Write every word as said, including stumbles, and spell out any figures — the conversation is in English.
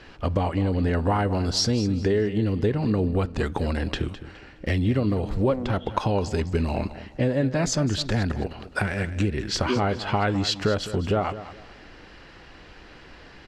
about, you know, when they arrive on the scene, they're, you know, they don't know what they're going into. And you don't know what type of calls they've been on. And and that's understandable. I, I get it. It's a high, highly stressful job.